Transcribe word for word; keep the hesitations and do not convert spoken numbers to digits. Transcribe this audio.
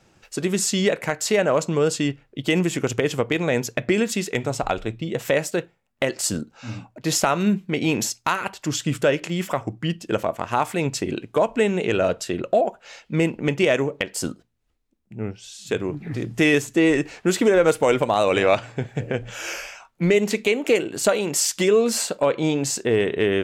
Så det vil sige, at karaktererne er også en måde at sige, igen hvis vi går tilbage til Forbidden Lands, abilities ændrer sig aldrig, de er faste altid. Mm. Og det samme med ens art, du skifter ikke lige fra hobbit, eller fra, fra halfling til goblin, eller til ork, men, men det er du altid. Nu ser du, det, det, det, nu skal vi lade være med at spoile for meget, Oliver. Men til gengæld, så ens skills og ens øh,